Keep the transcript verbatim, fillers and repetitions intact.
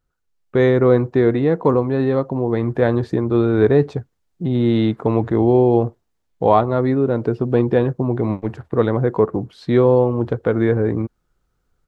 pero en teoría Colombia lleva como veinte años siendo de derecha y como que hubo o han habido durante esos veinte años como que muchos problemas de corrupción, muchas pérdidas de dinero.